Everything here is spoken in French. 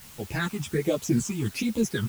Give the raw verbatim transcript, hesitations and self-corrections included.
Well, package pickups in C are cheapest and